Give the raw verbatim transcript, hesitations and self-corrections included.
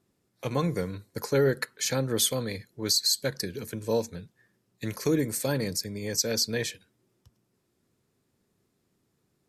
Among them, the cleric Chandraswami was suspected of involvement, including financing the assassination.